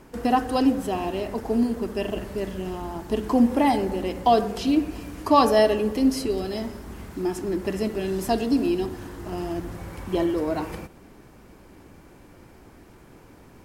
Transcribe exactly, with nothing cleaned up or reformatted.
Per attualizzare o comunque per, per, per comprendere oggi cosa era l'intenzione, per esempio nel messaggio divino, eh, di allora.